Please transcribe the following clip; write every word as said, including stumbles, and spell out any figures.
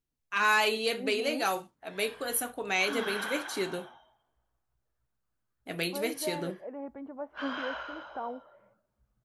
Aí é bem Uhum. legal. É bem com essa comédia, é bem divertido. É bem Pois divertido. é, de repente eu vou assistir esse então.